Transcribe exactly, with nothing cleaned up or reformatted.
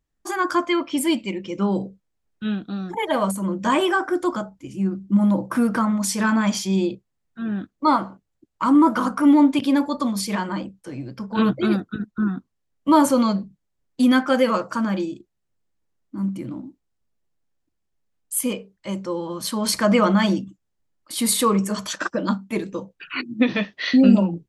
幸せな家庭を築いてるけど、うんうん。彼らはその大学とかっていうもの、空間も知らないし、うん。まあ、あんま学問的なことも知らないというところで、うんうんうんうん。まあその田舎ではかなり、なんていうの、せ、えっと、少子化ではない出生率が高くなってるというのをうん。